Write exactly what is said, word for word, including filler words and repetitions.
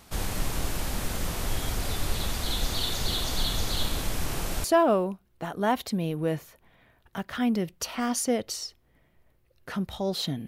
So that left me with a kind of tacit compulsion